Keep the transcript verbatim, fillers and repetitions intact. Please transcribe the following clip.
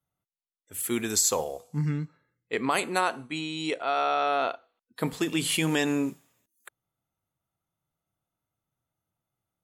the food of the soul. Mm-hmm. It might not be uh, completely human.